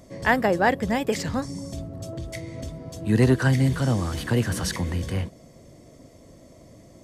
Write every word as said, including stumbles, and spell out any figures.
案外悪くないでしょ。揺れる海面からは光が差し込んでいて、